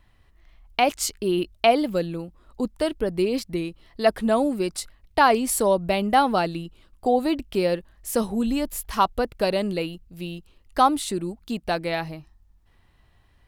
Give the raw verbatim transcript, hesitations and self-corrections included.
H A L ਵੱਲੋਂ ਉੱਤਰ ਪ੍ਰਦੇਸ਼ ਦੇ ਲਖਨਊ ਵਿੱਚ ਢਾਈ ਸੌ ਬੈੱਡਾਂ ਵਾਲੀ ਕੋਵਿਡ ਕੇਅਰ ਸਹੂਲਤ ਸਥਾਪਤ ਕਰਨ ਲਈ ਵੀ ਕੰਮ ਸ਼ੁਰੂ ਕੀਤਾ ਗਿਆ ਹੈ।